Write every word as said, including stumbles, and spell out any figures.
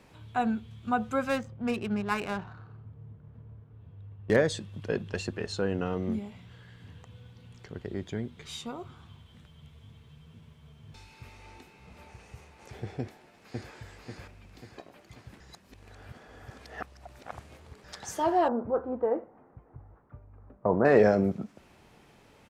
Um, my brother's meeting me later. Yeah, should, there should be soon. Um, yeah. Can I get you a drink? Sure. So, um, what do you do? Oh, me? Um,